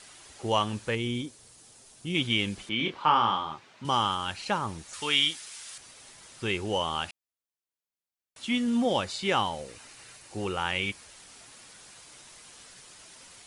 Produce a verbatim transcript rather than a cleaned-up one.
广悲，欲饮琵琶马上催。醉卧君莫笑，古来